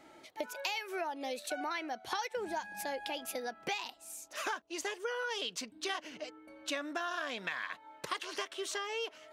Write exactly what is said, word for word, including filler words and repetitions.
But everyone knows Jemima Puddle Duck cakes are the best. Ha! Is that right? J Jemima? Puddle Duck, you say?